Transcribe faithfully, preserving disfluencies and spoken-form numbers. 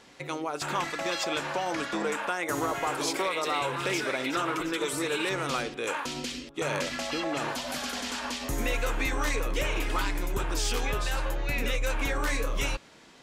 They can watch confidential informers do their thing and rap about the struggle all day, but ain't none of them niggas really living like that. Yeah, you know. Nigga be real, yeah. Rockin' with the shooters. Nigga get real, yeah.